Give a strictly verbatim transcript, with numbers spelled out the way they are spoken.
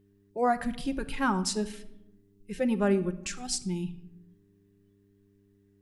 Or I could keep accounts if, if anybody would trust me.